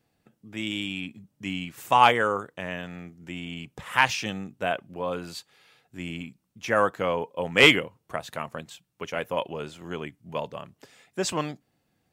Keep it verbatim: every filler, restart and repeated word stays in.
the the fire and the passion that was the Jericho Omega press conference, which I thought was really well done. This one,